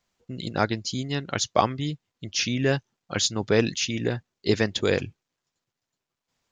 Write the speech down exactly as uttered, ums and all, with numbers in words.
in Argentinien als Bambi, in Chile als Nobel Chile, evtl.